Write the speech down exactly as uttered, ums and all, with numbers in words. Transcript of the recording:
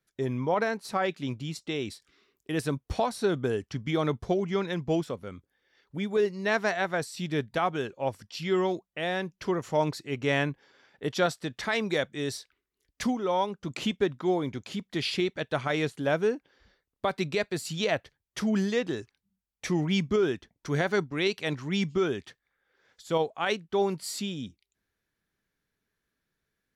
In modern cycling these days, it is impossible to be on a podium in both of them. We will never ever see the double of Giro and Tour de France again. It's just the time gap is too long to keep it going, to keep the shape at the highest level. But the gap is yet too little to rebuild, to have a break and rebuild. So I don't see